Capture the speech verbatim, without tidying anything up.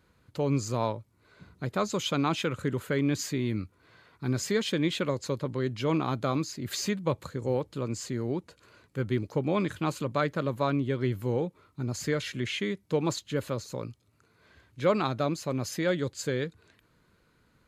טון זר. הייתה זו שנה של חילופי נשיאים. הנשיא השני של ארצות הברית, ג'ון אדמס, הפסיד בבחירות לנשיאות, ובמקומו נכנס לבית הלבן יריבו, הנשיא השלישי, תומאס ג'פרסון. ג'ון אדמס, הנשיא היוצא,